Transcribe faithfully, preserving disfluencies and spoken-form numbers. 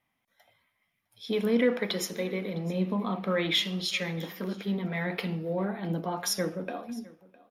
He later participated in naval operations during the Philippine-American War and the Boxer Rebellion.